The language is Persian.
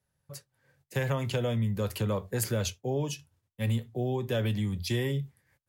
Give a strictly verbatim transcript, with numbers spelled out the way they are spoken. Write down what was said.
تهران کلایمینگ دات کلاب اسلش اوج یعنی او دبلیو جی